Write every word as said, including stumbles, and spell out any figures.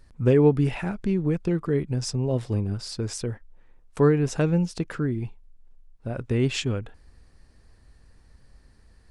They will be happy with their greatness and loveliness, sister, for it is heaven's decree that they should.